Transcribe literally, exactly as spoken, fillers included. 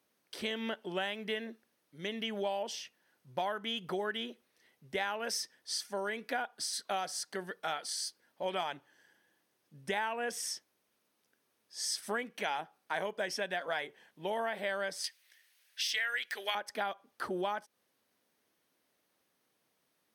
Kim Langdon, Mindy Walsh, Barbie Gordy, Dallas Sfarinka, uh, Sk- uh, hold on, Dallas Sfrinka, I hope I said that right, Laura Harris, Sherry Kowatska, Kowats,